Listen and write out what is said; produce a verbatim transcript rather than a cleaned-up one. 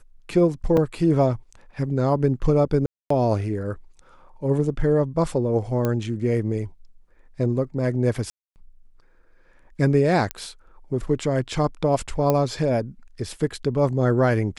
killed poor Kiva have now been put up in the wall here, over the pair of buffalo horns you gave me, and look magnificent. And the axe with which I chopped off Twala's head is fixed above my writing